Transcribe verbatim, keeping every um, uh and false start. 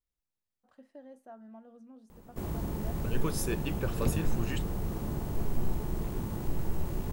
Préféré ça, mais malheureusement, je sais pas comment faire. Écoute, c'est hyper facile, faut juste